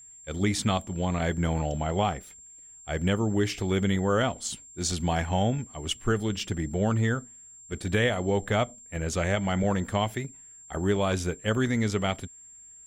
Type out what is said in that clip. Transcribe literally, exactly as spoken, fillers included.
at least not the one I've known all my life. I've never wished to live anywhere else. This is my home. I was privileged to be born here, but today I woke up, and as I have my morning coffee, I realized that everything is about to